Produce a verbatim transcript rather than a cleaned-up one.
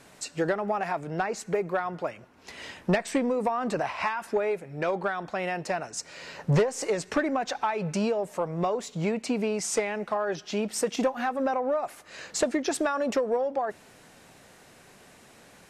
So you're going to want to have a nice big ground plane. Next we move on to the half-wave, no ground plane antennas. This is pretty much ideal for most U T Vs, sand cars, Jeeps that you don't have a metal roof. So if you're just mounting to a roll bar,